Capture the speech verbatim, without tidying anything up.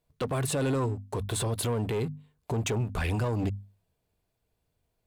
కొత్త పాఠశాలలో కొత్త సంవత్సరం అంటే కొంచెం భయంగా ఉంది.